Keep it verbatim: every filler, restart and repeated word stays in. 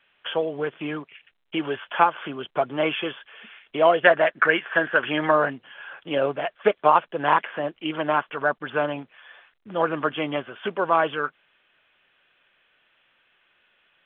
soul with you. He was tough. He was pugnacious. He always had that great sense of humor and, you know, that thick Boston accent, even after representing Northern Virginia as a supervisor.